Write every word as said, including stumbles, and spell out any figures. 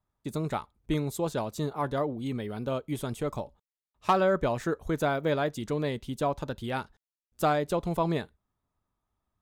增长，并缩小近 二点五亿美元的预算缺口。哈莱尔表示会在未来几周内提交他的提案。在交通方面，